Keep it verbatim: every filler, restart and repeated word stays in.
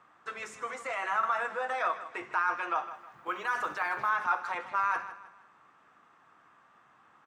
จะมีสกู๊ปพิเศษนะครับมาให้เพื่อนๆได้แบบติดตามกันแบบวันนี้น่าสนใจมากๆครับใครพลาด